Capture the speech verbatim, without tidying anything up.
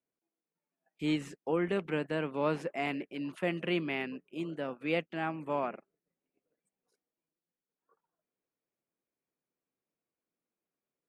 His older brother was an infantryman in the Vietnam War.